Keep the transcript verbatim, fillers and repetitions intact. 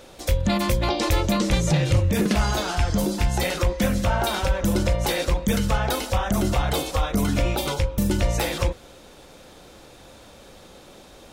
Se rompió el faro, se rompió el faro, se rompió el faro, faro, faro, farolito. Se rompió.